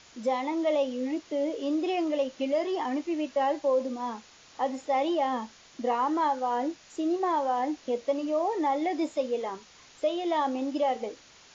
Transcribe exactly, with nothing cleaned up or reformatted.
ஜனங்களை இழுத்து இந்திரியங்களை கிளறி அனுப்பிவிட்டால் போதுமா? அது சரியா? டிராமாவால் சினிமாவால் எத்தனையோ நல்லது செய்யலாம் செய்யலாம் என்கிறார்கள்.